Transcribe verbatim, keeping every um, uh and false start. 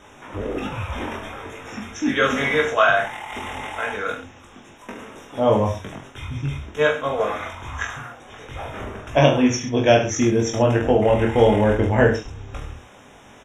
Steve Jones gonna get flagged. I knew it. Oh well. Yep, oh well. At least people got to see this wonderful, wonderful work of art.